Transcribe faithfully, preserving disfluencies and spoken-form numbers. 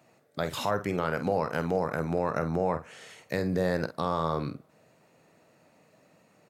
like harping on it more and more and more and more. And then, um,